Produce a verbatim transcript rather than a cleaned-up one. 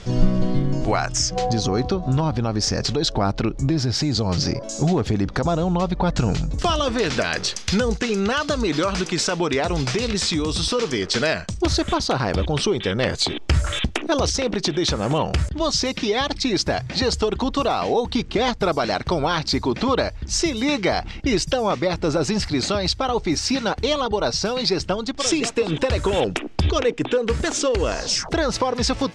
WhatsApp dezoito, nove nove sete dois quatro, um seis um um. Rua Felipe Camarão, novecentos e quarenta e um. Fala a verdade, não tem nada melhor do que saborear um delicioso sorvete, né? Você passa raiva com sua internet? Ela sempre te deixa na mão? Você que é artista, gestor cultural ou que quer trabalhar com arte e cultura, se liga! Estão abertas as inscrições para a oficina Elaboração e Gestão de Projetos. System Telecom, conectando pessoas. Transforme seu futuro.